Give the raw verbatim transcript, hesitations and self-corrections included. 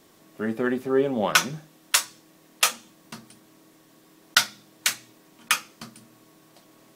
three thirty-three and one.